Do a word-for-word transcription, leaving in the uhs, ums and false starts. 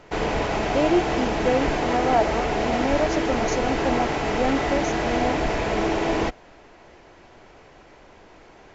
Eric y Dave Navarro primero se conocieron como estudiantes en el